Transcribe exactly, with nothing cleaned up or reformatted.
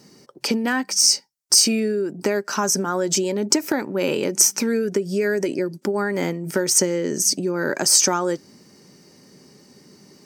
connect to their cosmology in a different way. It's through the year that you're born in versus your astrology.